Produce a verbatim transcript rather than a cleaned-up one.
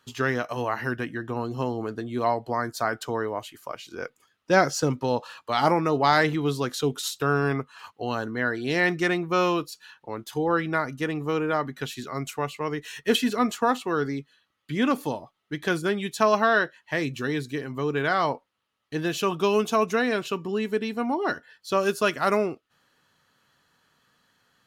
Drea, oh, I heard that you're going home, and then you all blindside Tori while she flushes it. That simple. But I don't know why he was like so stern on Marianne getting votes, on Tori not getting voted out because she's untrustworthy. If she's untrustworthy, beautiful, because then you tell her, hey, Drea's getting voted out, and then she'll go and tell Drea and she'll believe it even more. So it's like, I don't